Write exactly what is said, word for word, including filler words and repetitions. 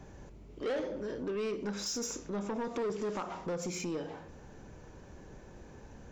Eh, the, the, the, the four four two is near the C C ah?